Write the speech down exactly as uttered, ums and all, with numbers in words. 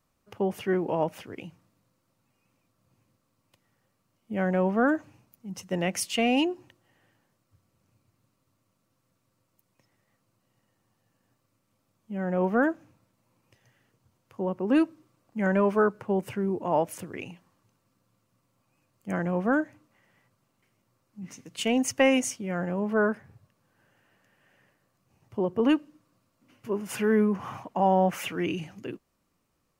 pull through all three. Yarn over into the next chain. Yarn over, pull up a loop, yarn over, pull through all three. Yarn over into the chain space, yarn over, pull up a loop, pull through all three loops.